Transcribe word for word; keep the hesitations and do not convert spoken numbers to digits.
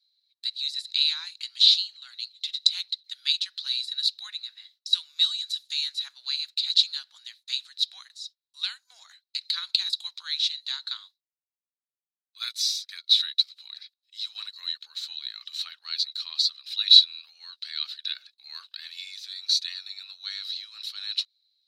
that uses A I and machine learning to detect the major plays in a sporting event, so millions of fans have a way of catching up on their favorite sports. Learn more at Comcast Corporation dot com. Let's get straight to the point. You want to grow your portfolio to fight rising costs of inflation or pay off your debt, or anything standing in the way of you and financial...